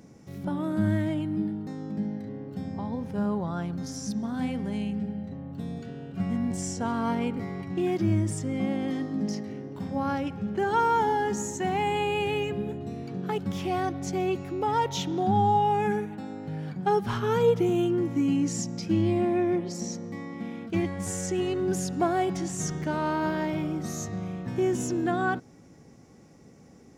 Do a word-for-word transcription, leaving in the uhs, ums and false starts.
Fine, although I'm smiling, inside it isn't quite the same. I can't take much more of hiding these tears. It seems my disguise is not